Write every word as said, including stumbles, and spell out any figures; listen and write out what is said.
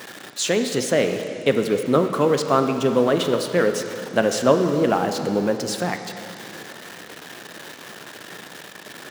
Strange to say, it was with no corresponding jubilation of spirits that I slowly realized the momentous fact.